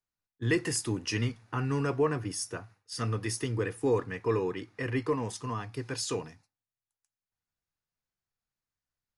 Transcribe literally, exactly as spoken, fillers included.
Le testuggini hanno una buona vista, sanno distinguere forme e colori e riconoscono anche persone.